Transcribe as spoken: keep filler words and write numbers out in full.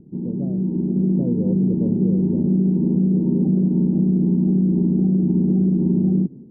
在在揉这个东西一样。